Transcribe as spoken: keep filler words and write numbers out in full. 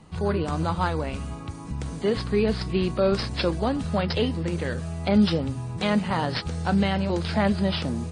forty on the highway. This Prius V boasts a one point eight liter engine, and has a manual transmission.